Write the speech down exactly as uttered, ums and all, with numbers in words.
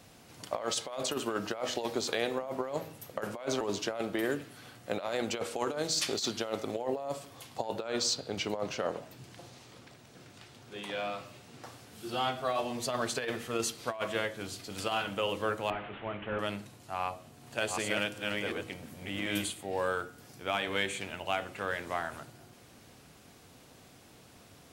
Our sponsors were Josh Locus and Rob Rowe. Our advisor was John Beard. And I am Jeff Fordyce. This is Jonathan Warloff, Paul Dice, and Shimang Sharma. The uh, design problem summary statement for this project is to design and build a vertical axis wind turbine uh, testing unit that can be used for evaluation in a laboratory environment.